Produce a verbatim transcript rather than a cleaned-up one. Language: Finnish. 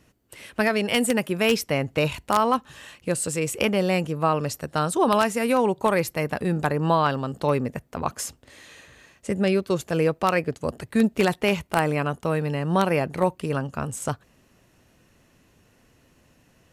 Mä kävin ensinnäkin Veisteen tehtaalla, jossa siis edelleenkin valmistetaan suomalaisia joulukoristeita ympäri maailman toimitettavaksi. Sitten mä jutustelin jo parikymmentä vuotta kynttilätehtailijana toimineen Maria Drokilan kanssa.